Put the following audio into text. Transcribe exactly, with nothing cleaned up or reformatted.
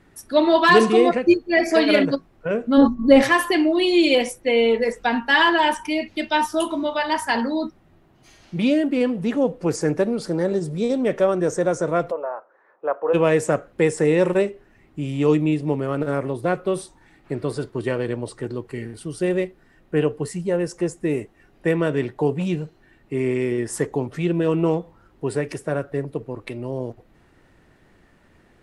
¿Cómo vas? Bien, ¿Cómo sigues? Oye, nos, ¿Eh? nos dejaste muy este, espantadas. ¿Qué, ¿Qué pasó? ¿Cómo va la salud? Bien, bien. Digo, pues en términos generales, bien. Me acaban de hacer hace rato la, la prueba esa P C R y hoy mismo me van a dar los datos. Entonces, pues ya veremos qué es lo que sucede. Pero pues sí, ya ves que este tema del COVID, eh, se confirme o no, pues hay que estar atento porque no...